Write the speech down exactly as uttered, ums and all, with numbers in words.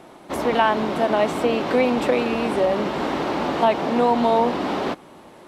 We land and I see green trees and like normal